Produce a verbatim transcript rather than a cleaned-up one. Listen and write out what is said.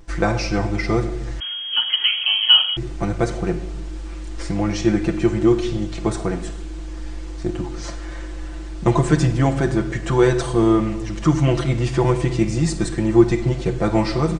flash, ce genre de choses, on n'a pas ce problème. C'est mon logiciel de capture vidéo qui, qui pose problème. C'est tout. Donc en fait, cette vidéo en fait, va plutôt être, euh, je vais plutôt vous montrer les différents effets qui existent parce que niveau technique, il n'y a pas grand chose.